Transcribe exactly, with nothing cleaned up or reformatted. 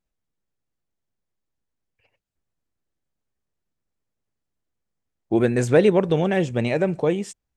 وبالنسبه لي برضو منعش بني ادم كويس.